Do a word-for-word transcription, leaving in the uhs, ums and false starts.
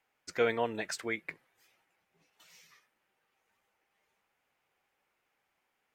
is going on next week?